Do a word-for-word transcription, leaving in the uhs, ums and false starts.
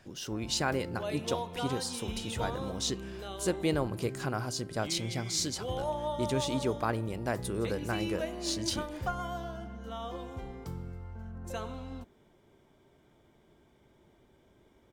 属于下列哪一种 Peters 所提出来的模式？这边呢，我们可以看到它是比较倾向市场的，也就是一九八零年代左右的那一个时期。